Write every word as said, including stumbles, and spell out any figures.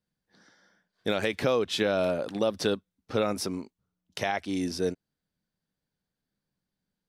you know, hey, coach, uh, I'd love to put on some khakis and